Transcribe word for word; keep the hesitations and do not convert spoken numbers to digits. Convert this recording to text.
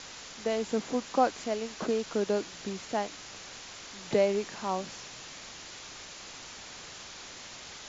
there is a food court selling Kuih Kodok beside Derrick house.